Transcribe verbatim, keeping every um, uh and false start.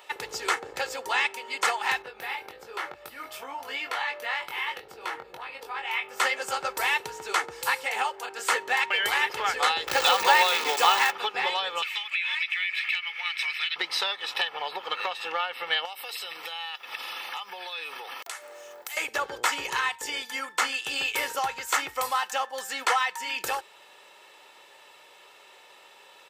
Cause you're whack and you don't have the magnitude. You truly lack that attitude. Why you try to act the same as other rappers do? I can't help but to sit back and laugh at you. Cause you're whack and you don't have the magnitude. I thought me all my dreams had come at once. I was at a big circus tent when I was looking across the road from our office, and uh, unbelievable. A double T I T U D E is all you see from my double Z Y D. Don't